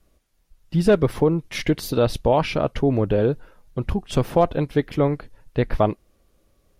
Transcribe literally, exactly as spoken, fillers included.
Dieser Befund stützte das bohrsche Atommodell und trug zur Fortentwicklung der Quantenmechanik